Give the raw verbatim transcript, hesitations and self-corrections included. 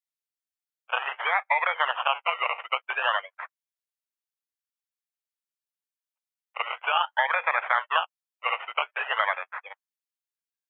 Realitzar obres en estampes de la ciutat vella de València. Realitzar obres a l'Eixample de la ciutat vella de València.